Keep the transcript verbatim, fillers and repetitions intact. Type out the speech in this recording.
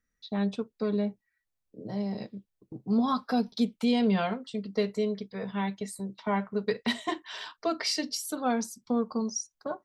Yani çok böyle e, muhakkak git diyemiyorum. Çünkü dediğim gibi herkesin farklı bir bakış açısı var spor konusunda.